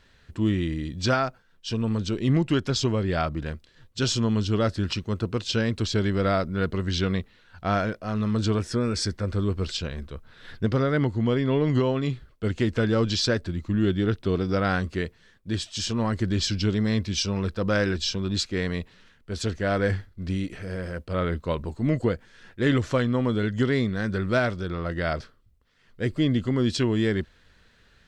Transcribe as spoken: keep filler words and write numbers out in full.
Tu già sono maggior... i mutui a tasso variabile già sono maggiorati del cinquanta per cento, si arriverà nelle previsioni a, a una maggiorazione del settantadue per cento. Ne parleremo con Marino Longoni, perché Italia Oggi sette, di cui lui è direttore, darà anche dei, ci sono anche dei suggerimenti, ci sono le tabelle, ci sono degli schemi per cercare di eh, parare il colpo. Comunque lei lo fa in nome del green, eh, del verde, la Lagarde. E quindi, come dicevo ieri,